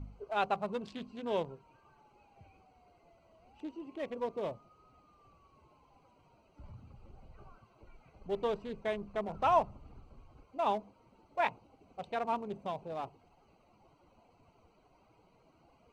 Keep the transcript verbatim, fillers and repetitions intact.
Ah, tá fazendo cheat de novo. Cheat de que que ele botou? Botou cheat ficar, ficar mortal? Não. Ué, acho que era mais munição, sei lá.